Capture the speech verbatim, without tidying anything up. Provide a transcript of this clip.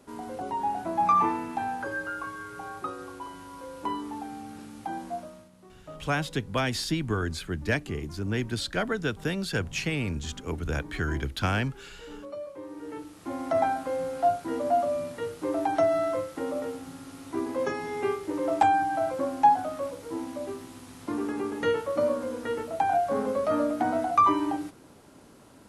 Plastic by seabirds for decades, and they've discovered that things have changed over that period of time.